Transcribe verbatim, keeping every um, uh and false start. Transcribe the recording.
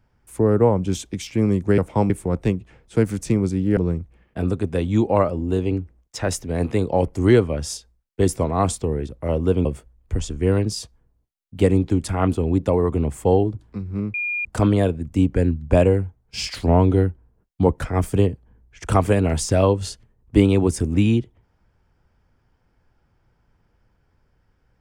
for it all. I'm just extremely grateful, humble. I think twenty fifteen was a year. And look at that. You are a living testament. I think all three of us, based on our stories, are a living of perseverance, getting through times when we thought we were going to fold, mm-hmm. coming out of the deep end better, stronger, more confident, confident in ourselves, being able to lead.